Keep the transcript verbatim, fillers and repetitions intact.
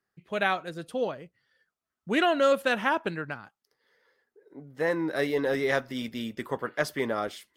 put out as a toy. We don't know if that happened or not. Then uh, you know you have the the the corporate espionage